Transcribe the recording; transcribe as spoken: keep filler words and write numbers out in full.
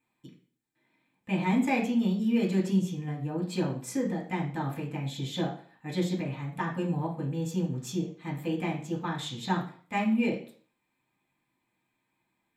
北韩在今年一月就进行了有九次的弹道飞弹试射，而这是北韩大规模毁灭性武器和飞弹计划史上单月